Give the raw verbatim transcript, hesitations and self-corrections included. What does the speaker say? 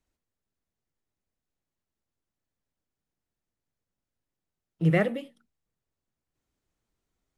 I verbi?